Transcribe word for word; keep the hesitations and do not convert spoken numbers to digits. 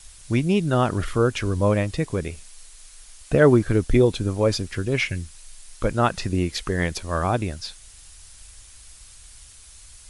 We need not refer to remote antiquity. There we could appeal to the voice of tradition, but not to the experience of our audience.